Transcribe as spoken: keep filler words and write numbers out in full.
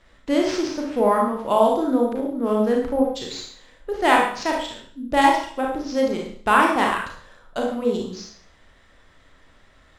This is the form of all the noble northern portraits, without exception, best represented by that of Rheims.